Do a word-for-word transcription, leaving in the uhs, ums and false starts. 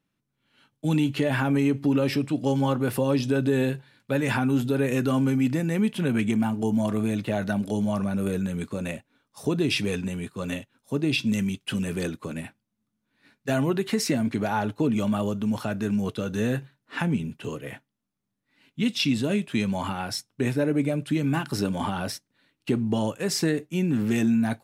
اونی که همه پولاشو تو قمار به فاج داده ولی هنوز داره ادامه میده نمیتونه بگه من قمار رو ول کردم، قمار منو ول نمیکنه. خودش ول نمیکنه، خودش نمیتونه ول کنه. در مورد کسی هم که به الکل یا مواد مخدر معتاده همین طوره. یه چیزایی توی ما هست، بهتره بگم توی مغز ما هست، که باعث این ول